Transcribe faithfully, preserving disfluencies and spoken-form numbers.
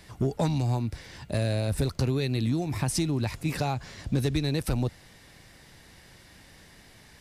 وامهم في القروان اليوم حسيلوا الحقيقه ماذا بينا نفهم